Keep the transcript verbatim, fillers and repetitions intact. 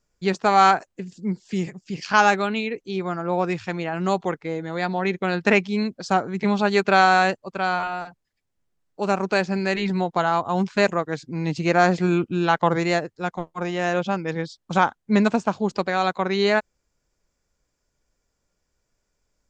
yo estaba fi- fijada con ir y bueno, luego dije, mira, no, porque me voy a morir con el trekking. O sea, hicimos allí otra, otra, otra ruta de senderismo para a un cerro que es- ni siquiera es l- la cordillera, la cordillera de los Andes. Es, o sea, Mendoza está justo pegado a la cordillera